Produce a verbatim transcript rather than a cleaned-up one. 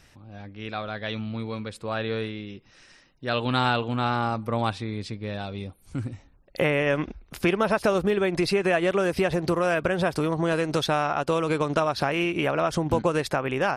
Aquí la verdad que hay un muy buen vestuario y, y alguna, alguna broma sí, sí que ha habido. Eh, firmas hasta dos mil veintisiete, ayer lo decías en tu rueda de prensa, estuvimos muy atentos a, a todo lo que contabas ahí y hablabas un poco de estabilidad.